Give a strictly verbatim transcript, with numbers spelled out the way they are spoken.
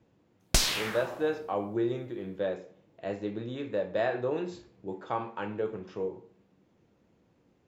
Investors are willing to invest as they believe that bad loans will come under control.